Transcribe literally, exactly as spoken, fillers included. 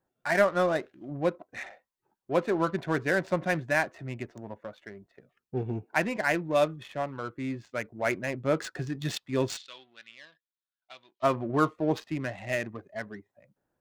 I don't know, like, what what's it working towards there? And sometimes that, to me, gets a little frustrating, too. Mm-hmm. I think I love Sean Murphy's, like, White Knight books because it just feels so linear of, of we're full steam ahead with everything.